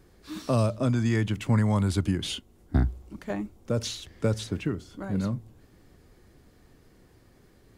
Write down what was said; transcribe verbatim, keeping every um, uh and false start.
uh, under the age of twenty-one is abuse. Huh. Okay. That's, that's the truth, right. You know?